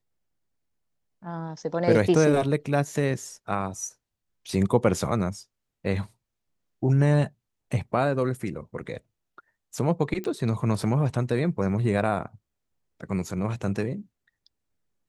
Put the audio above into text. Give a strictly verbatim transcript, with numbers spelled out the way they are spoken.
Ah, se pone Pero esto de difícil. darle clases a s- cinco personas es una espada de doble filo, porque somos poquitos y nos conocemos bastante bien, podemos llegar a, a conocernos bastante bien,